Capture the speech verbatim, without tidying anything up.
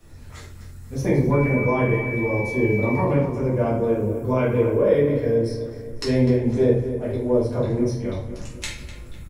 This thing's working with Glide Bait pretty well too, but I'm probably going to put the Glide Bait away because it ain't getting bit like it was a couple weeks ago.